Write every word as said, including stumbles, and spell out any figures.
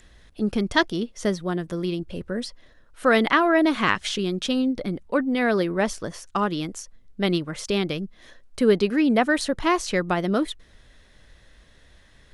In Kentucky, says one of the leading papers, for an hour and a half she enchained an ordinarily restless audience, many were standing, to a degree never surpassed here by the most